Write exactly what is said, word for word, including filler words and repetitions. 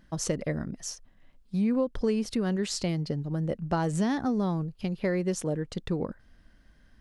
said Aramis. "You will please to understand, gentlemen, that Bazin alone can carry this letter to Tours."